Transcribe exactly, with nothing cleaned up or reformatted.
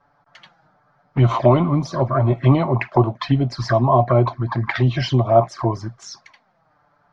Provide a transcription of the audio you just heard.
Wir freuen uns auf eine enge und produktive Zusammenarbeit mit dem griechischen Ratsvorsitz.